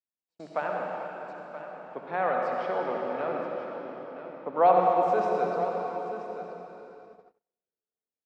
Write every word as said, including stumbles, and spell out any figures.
Family, for parents and children who know, for brothers and sisters,